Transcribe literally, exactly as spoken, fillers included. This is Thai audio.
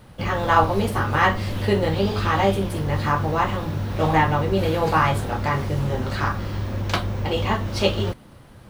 ทางเราก็ไม่สามารถคืนเงินให้ลูกค้าได้จริงๆนะคะเพราะว่าทางโรงแรมเราไม่มีนโยบายสำหรับการคืนเงินค่ะอันนี้ถ้าเช็คอิน